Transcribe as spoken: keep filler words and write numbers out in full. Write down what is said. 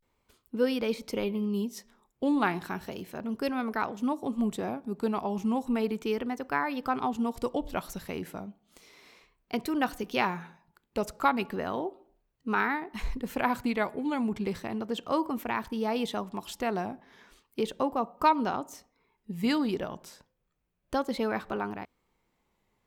Wil je deze training niet online gaan geven? Dan kunnen we elkaar alsnog ontmoeten. We kunnen alsnog mediteren met elkaar. Je kan alsnog de opdrachten geven. En toen dacht ik, ja, dat kan ik wel. Maar de vraag die daaronder moet liggen, en dat is ook een vraag die jij jezelf mag stellen, is ook al kan dat, wil je dat? Dat is heel erg belangrijk.